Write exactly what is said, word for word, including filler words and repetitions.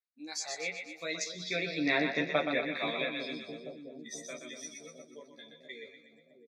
Nazaret fue el sitio original del patriarcado latino, establecido por Tancredo.